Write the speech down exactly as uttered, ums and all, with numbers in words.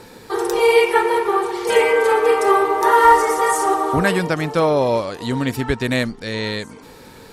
Un ayuntamiento y un municipio tiene... Eh,